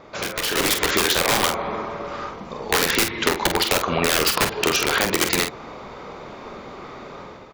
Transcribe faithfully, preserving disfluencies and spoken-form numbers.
no sé lo mismo refieres a Roma o Egipto, cómo es la comunidad de los coptos, la gente que tiene